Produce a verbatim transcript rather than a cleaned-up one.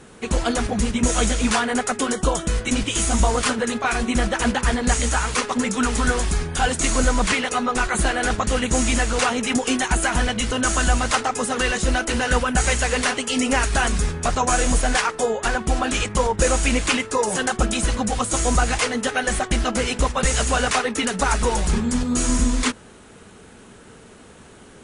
Ikaw alam kung hindi mo kayang iwanan na katulad ko. Tinitiis ang bawat sandaling parang dinadaan-daanan lang kita. Ang utak may gulong-gulo. Halos di ko na mabilang ang mga kasalanan patuloy kong ginagawa. Hindi mo inaasahan na dito na pala matatapos ang relasyon natin dalawa na kay tagal nating iningatan. Patawarin mo sana ako, alam kong mali ito pero pinipilit ko. Sana pag-isip ko bukas ng kumbaga ay nandiyan ka lang sa kitabi. Ikaw pa rin at wala pa rin pinagbago. mm.